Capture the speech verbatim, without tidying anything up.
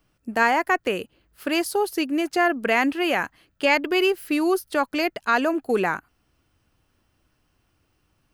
ᱫᱟᱭᱟ ᱠᱟᱛᱮ Fresho signature brand ᱨᱮᱭᱟᱜ ᱠᱮᱰᱵᱮᱨᱤ ᱯᱷᱤᱭᱩᱡᱽ ᱪᱚᱠᱞᱮᱴ ᱟᱞᱚᱢ ᱠᱩᱞᱟ ᱾